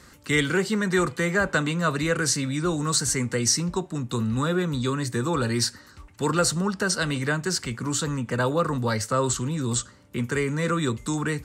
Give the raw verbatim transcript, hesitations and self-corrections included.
que el régimen de Ortega también habría recibido unos sesenta y cinco punto nueve millones de dólares por las multas a migrantes que cruzan Nicaragua rumbo a Estados Unidos entre enero y octubre